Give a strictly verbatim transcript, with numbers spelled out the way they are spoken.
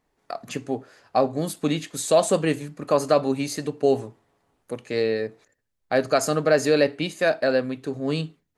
Tipo, alguns políticos só sobrevivem por causa da burrice do povo. Porque a educação no Brasil ela é pífia, ela é muito ruim.